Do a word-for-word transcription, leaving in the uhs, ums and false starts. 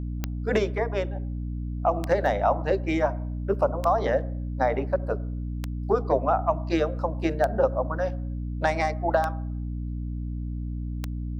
cứ đi kế bên, ông thế này, ông thế kia. Đức Phật ông nói vậy, Ngài đi khất thực. Cuối cùng á, ông kia ông không kiên nhẫn được, ông mới nói: này Ngài Cu Đàm,